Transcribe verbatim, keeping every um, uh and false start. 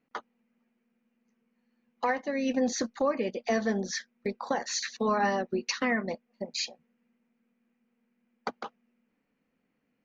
Arthur even supported Evans' request for a retirement pension.